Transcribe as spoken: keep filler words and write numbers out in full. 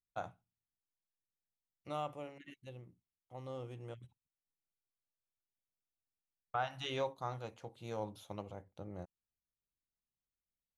Ha, ne yaparım ne ederim onu bilmiyorum. Bence yok kanka, çok iyi oldu, sona bıraktım ya.